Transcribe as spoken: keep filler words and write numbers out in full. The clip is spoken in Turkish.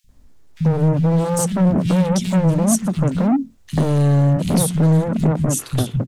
Ee, ben son ilk kendimi sıfırdan ee, üstüne yapmak istiyorsun.